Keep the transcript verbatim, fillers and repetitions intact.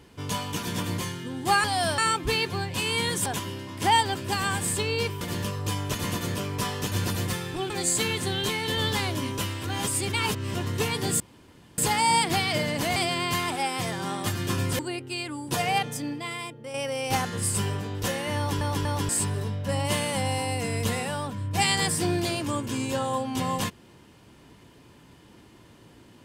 Wild people is a color car seat. Well, the she's a little and mercy night with the sail. The wicked web tonight, baby, at the Silver Bell, no, no, Silver Bell. Yeah, that's the name of the old motel.